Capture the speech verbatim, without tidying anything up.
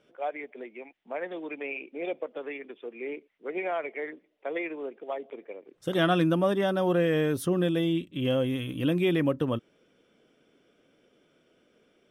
காரியத்திலையும் மனித உரிமை மீறப்பட்டது என்று சொல்லி வெளிநாடுகள் தலையிடுவதற்கு வாய்ப்பு இருக்கிறது. சரி, ஆனால் இந்த மாதிரியான ஒரு சூழ்நிலை இலங்கையிலே மட்டுமல்ல,